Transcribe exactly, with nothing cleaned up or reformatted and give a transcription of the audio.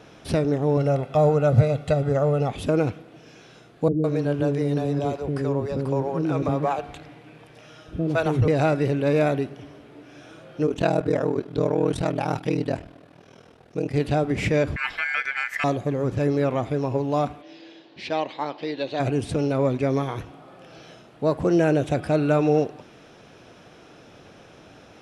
يستمعون القول فيتبعون أحسنه ومن الذين إذا ذكروا يذكرون. أما بعد، فنحن في هذه الليالي نتابع دروس العقيدة من كتاب الشيخ صالح العثيمين رحمه الله، شرح عقيدة أهل السنة والجماعة. وكنا نتكلم